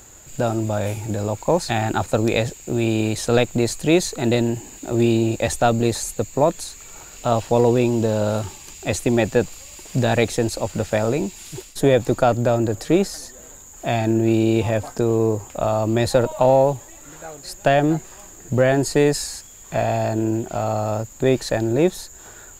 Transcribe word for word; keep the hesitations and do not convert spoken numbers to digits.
down by the locals. And after we we select these trees, and then we establish the plots uh, following the estimated directions of the felling. So we have to cut down the trees, and we have to uh, measure all stem, branches, and uh, twigs and leaves